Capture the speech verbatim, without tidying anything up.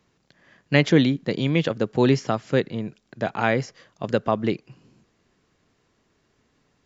naturally the image of the police suffered in the eyes of the public